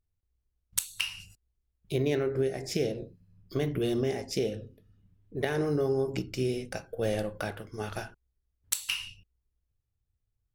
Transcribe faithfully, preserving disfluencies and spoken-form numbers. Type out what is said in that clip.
I nino dwe acel me dwe me acel dano nwongo gitye ka kwero Kato mwaka.